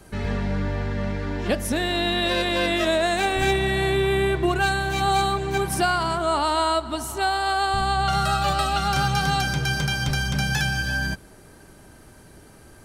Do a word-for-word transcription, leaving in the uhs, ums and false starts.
Yatsei buram sabasa